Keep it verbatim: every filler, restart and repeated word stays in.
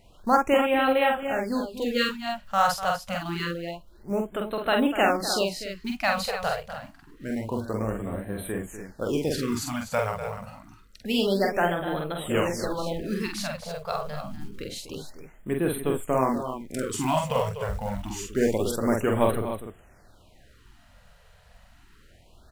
materiaalia, juttuja, haastatteluja. Mutta tota, mikä on se, mikä on se taito? Menen kohta noihin aiheisiin. Itse sinussa olet tänä vuonna. Viime ja tänä vuonna se oli sellainen yhdeksän kuukauden pesti. Mites tota, sulla on toimittajakoulutus Pietarista, mäkin olen haastattelut.